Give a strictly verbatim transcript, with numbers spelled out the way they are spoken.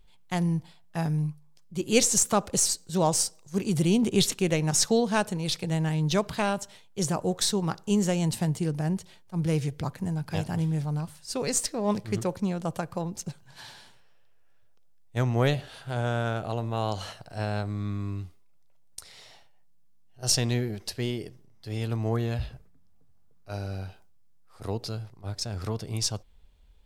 En um, de eerste stap is zoals voor iedereen. De eerste keer dat je naar school gaat, de eerste keer dat je naar je job gaat, is dat ook zo. Maar eens dat je in het ventiel bent, dan blijf je plakken en dan kan je ja. daar niet meer vanaf. Zo is het gewoon. Ik weet ook niet hoe dat, dat komt. Heel mooi, uh, allemaal. Um, dat zijn nu twee, twee hele mooie, uh, grote, mag ik zeggen, grote initiatieven.